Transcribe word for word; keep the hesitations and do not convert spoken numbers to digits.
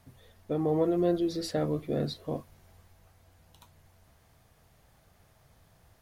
و مامان من جزو سبک‌وزنها